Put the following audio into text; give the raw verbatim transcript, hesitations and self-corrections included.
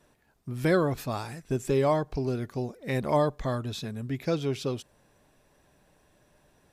verify that they are political and are partisan. And because they're so